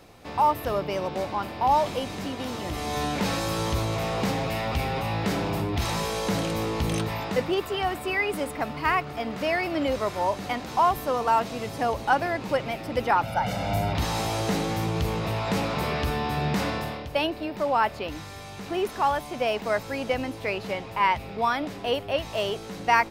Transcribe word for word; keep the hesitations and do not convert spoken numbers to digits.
Also available on all H T V units. The P T O series is compact and very maneuverable and also allows you to tow other equipment to the job site. Thank you for watching. Please call us today for a free demonstration at one eight eight eight, V A C